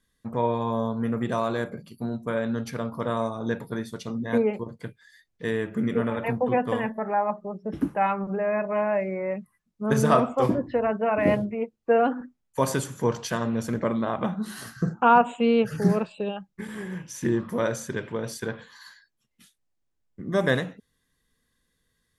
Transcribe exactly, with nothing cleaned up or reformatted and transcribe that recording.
un po' meno virale perché comunque non c'era ancora l'epoca dei social Sì, network e quindi sì, non era con all'epoca se ne tutto... parlava forse su Tumblr e non, non so se Esatto, c'era già Reddit. forse su four chan se ne parlava. Ah sì, forse. Sì, può essere, può essere. Va bene,